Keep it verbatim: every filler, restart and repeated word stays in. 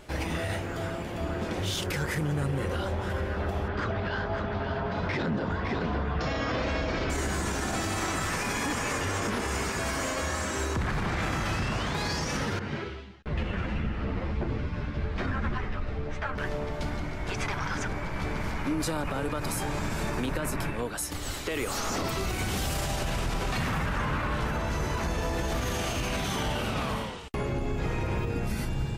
比較になんねえな。これがガンダム、ガンダム。スタンバイ。いつでもどうぞ。じゃあバルバトス、三日月オーガス、出るよ。